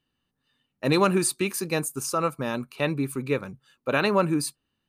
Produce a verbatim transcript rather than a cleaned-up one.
Anyone who speaks against the Son of Man can be forgiven, but anyone who